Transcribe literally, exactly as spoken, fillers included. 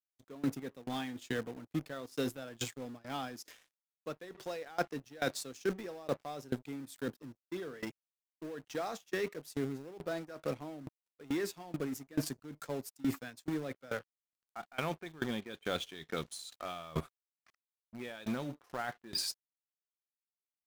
going to get the lion's share. But when Pete Carroll says that, I just roll my eyes. But they play at the Jets, so should be a lot of positive game scripts in theory. For Josh Jacobs here, who's a little banged up at home, but he is home, but he's against a good Colts defense. Who do you like better? I don't think we're going to get Josh Jacobs. Uh, yeah, no practice